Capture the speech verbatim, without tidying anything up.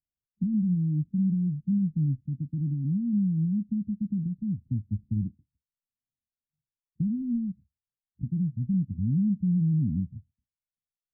今度のお決まりをジュースにしたところで前に泣いていたことだけを記憶している。自分はここで初めて人間というものを見た。